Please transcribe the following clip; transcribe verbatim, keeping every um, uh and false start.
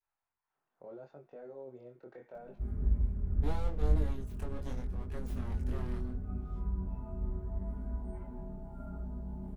Hola Santiago, bien, ¿tú qué tal? Bien, bien, ahí estaba llegando como cansado del trabajo.